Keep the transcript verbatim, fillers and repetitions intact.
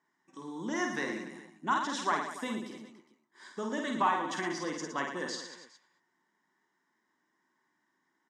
living, not just right thinking. The Living Bible translates it like this: